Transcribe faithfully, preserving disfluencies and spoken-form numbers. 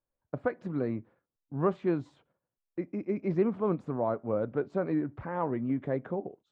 effectively Russia's, is influence the right word, but certainly power in U K courts?